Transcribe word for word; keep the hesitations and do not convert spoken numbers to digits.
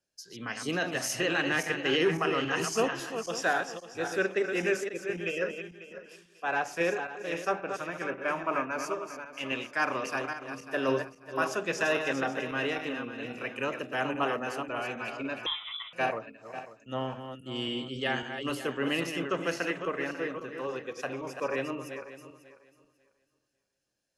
Imagínate hacer de la nada que te llegue un balonazo. O sea, qué suerte tienes que tener para ser esa persona que le pega un balonazo en el carro. O sea, te lo paso que sea de que en la primaria, que en el recreo te pegan un balonazo, pero imagínate. Carro. No, y, y ya, nuestro primer instinto fue salir corriendo y entre todo, de que salimos corriendo,